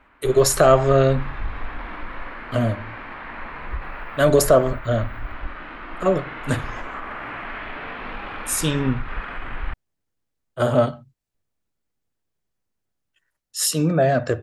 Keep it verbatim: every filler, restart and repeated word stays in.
Eu gostava. Ah, não gostava. Ah, fala. Sim. Aham. Sim, né? Até